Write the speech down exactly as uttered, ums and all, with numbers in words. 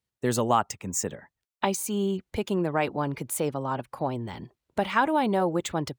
There's a lot to consider. I see. Picking the right one could save a lot of coin then. But how do I know which one to